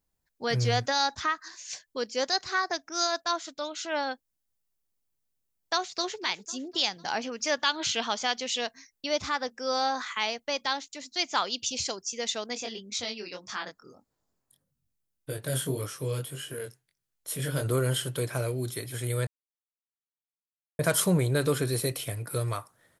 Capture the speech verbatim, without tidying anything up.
我觉嗯得他，我觉得他的歌倒是都是，倒是都是蛮经典的，而且我记得当时好像就是因为他的歌还被当时就是最早一批手机的时候，那些铃声有用他的歌。对，但是我说就是，其实很多人是对他的误解，就是因为因为他出名的都是这些甜歌嘛。